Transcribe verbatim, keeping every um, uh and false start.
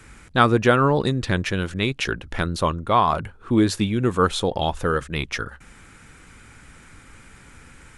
Now the general intention of nature depends on God, who is the universal author of nature.